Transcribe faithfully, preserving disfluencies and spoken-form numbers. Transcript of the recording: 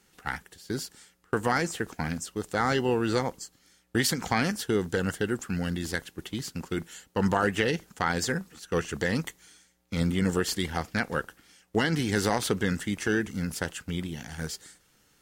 practices provides her clients with valuable results. Recent clients who have benefited from Wendy's expertise include Bombardier, Pfizer, Scotiabank, and University Health Network. Wendy has also been featured in such media as